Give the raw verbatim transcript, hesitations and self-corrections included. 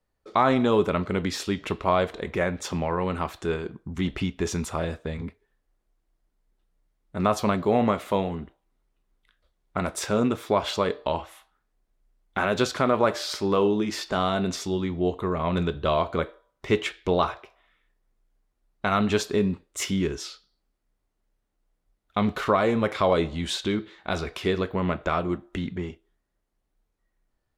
I know that I'm going to be sleep deprived again tomorrow and have to repeat this entire thing. And that's when I go on my phone and I turn the flashlight off and I just kind of like slowly stand and slowly walk around in the dark, like pitch black. And I'm just in tears. I'm crying like how I used to as a kid, like when my dad would beat me.